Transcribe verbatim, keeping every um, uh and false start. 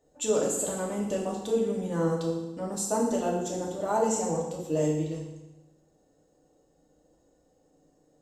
Gio è stranamente molto illuminato, nonostante la luce naturale sia molto flebile.